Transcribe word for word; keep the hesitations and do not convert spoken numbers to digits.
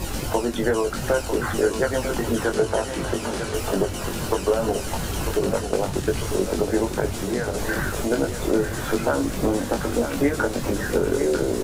wypowiedzi wielu ekspertów. Ja wiem, że tych interpretacji, tych problemów, które na temat dotyczy tego wirusa jest wiele. Natomiast słyszałem kilka takich